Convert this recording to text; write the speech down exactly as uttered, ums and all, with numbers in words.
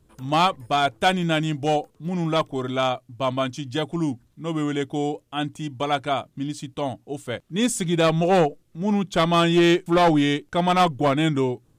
Ma ba tani nani bɔ minnu lakorila banbanci jɛkulu n'o bɛ wele ko anti balaka milisitɔn o fɛ ni sigida mɔgɔ minnu caman ye fulaw ye kamana gannen don